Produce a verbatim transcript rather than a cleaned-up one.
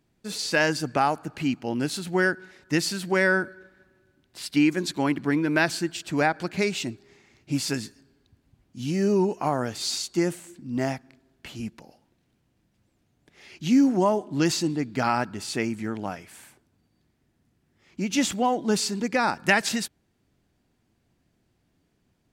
says about the people, and this is where this is where Stephen's going to bring the message to application. He says, you are a stiff-necked people. You won't listen to God to save your life. You just won't listen to God. That's his